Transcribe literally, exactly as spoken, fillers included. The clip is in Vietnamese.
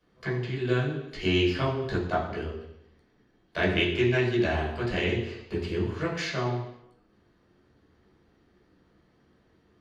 Tăng trí lớn thì không thực tập được. Tại vì Kinh A Di Đà có thể được hiểu rất sâu.